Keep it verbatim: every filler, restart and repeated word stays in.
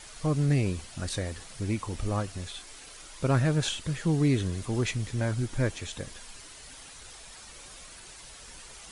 "Pardon me," I said, with equal politeness, "but I have a special reason for wishing to know who purchased it."